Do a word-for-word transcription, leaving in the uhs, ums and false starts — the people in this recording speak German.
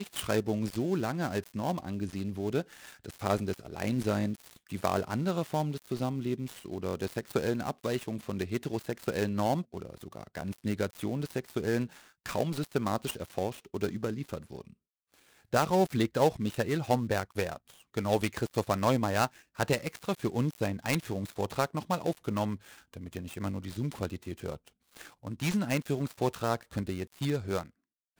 Rechtschreibung so lange als Norm angesehen wurde, dass Phasen des Alleinseins, die Wahl anderer Formen des Zusammenlebens oder der sexuellen Abweichung von der heterosexuellen Norm oder sogar ganz Negation des Sexuellen kaum systematisch erforscht oder überliefert wurden. Darauf legt auch Michael Homberg Wert. Genau wie Christopher Neumeier hat er extra für uns seinen Einführungsvortrag nochmal aufgenommen, damit ihr nicht immer nur die Zoom-Qualität hört. Und diesen Einführungsvortrag könnt ihr jetzt hier hören.